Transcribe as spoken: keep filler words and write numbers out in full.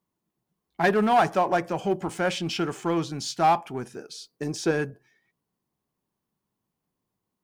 I don't know. I thought like the whole profession should have frozen, stopped with this and said,